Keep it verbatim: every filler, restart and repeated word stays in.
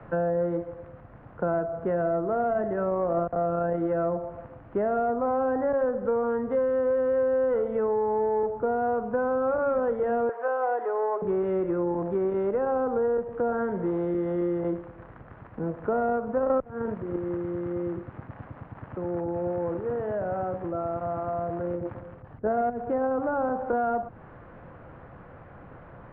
Kap Jalalo Ayaw Jalale Donde Yu Когда я жалю гирю гирял Искандей Когда Искандей Тоже огланы Сакела Сап